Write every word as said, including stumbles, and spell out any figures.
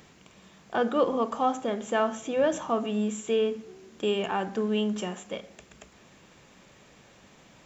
a group who calls themselves Serious Hobbyists say they are doing just that